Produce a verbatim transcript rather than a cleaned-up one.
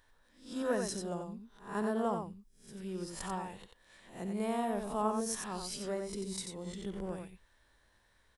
He went along and along, for he was tired, and near a farmer's house he went into wanted a boy.